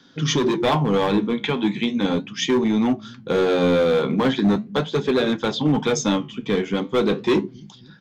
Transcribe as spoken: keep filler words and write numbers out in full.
touché au départ. Alors les bunkers de green euh, touchés oui ou non, euh, moi je les note pas tout à fait de la même façon, donc là c'est un truc que je vais un peu adapter.